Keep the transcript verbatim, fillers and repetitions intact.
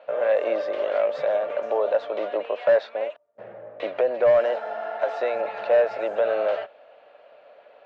Alright, easy, you know what I'm saying? That boy, that's what he do professionally. He been doing it. I seen Cassidy been in the